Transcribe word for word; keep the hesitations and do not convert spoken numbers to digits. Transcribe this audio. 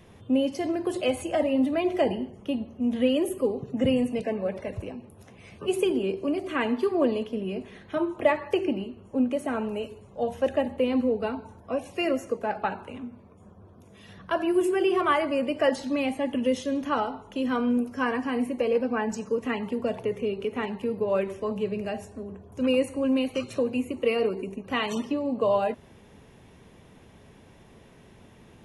Nature में कुछ ऐसी अरेंजमेंट करी कि रेन्स को ग्रेन्स में कन्वर्ट कर दिया। इसीलिए उन्हें थैंक यू बोलने के लिए हम प्रैक्टिकली उनके सामने ऑफर करते हैं भोगा और फिर उसको पाते हैं। अब यूजुअली हमारे वैदिक कल्चर में ऐसा ट्रेडिशन था कि हम खाना खाने से पहले भगवान जी को थैंक यू करते थे कि thank you God for giving us food. तो मेरे स्कूल में ऐसे एक छोटी सी प्रेयर होती थी, थैंक यू गॉड